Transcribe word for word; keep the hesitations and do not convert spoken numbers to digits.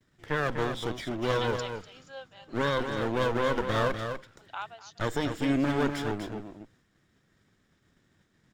parables that you well read or well read about. I think you know it